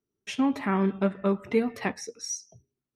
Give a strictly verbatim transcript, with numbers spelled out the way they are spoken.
Town of Oakdale, Texas.